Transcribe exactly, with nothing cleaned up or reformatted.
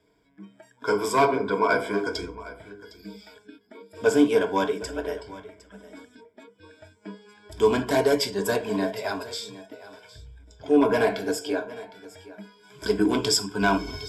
ka bi zaɓin da ma'aifiyarka ta yi. Ba zan iya rabuwa da ita ba dadi, domin ta dace da zaɓi na ta ya mace. Ko magana ta gaskiya, ɗabi'unta sun fi namu.